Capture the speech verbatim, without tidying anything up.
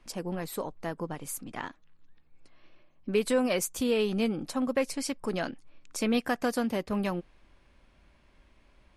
제공할 수 없다고 말했습니다. 미중 에스티에이는 천구백칠십구 년 지미 카터 전 대통령